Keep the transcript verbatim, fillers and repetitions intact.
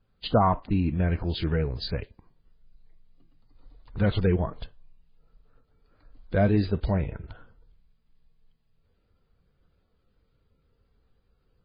stop the medical surveillance state. That's what they want. That is the plan.